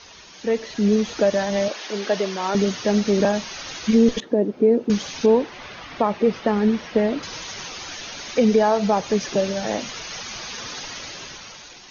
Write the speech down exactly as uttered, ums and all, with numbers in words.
Tricks use कर रहा है, उनका दिमाग एकदम पूरा यूज़ करके उसको पाकिस्तान से इंडिया वापस कर रहा है।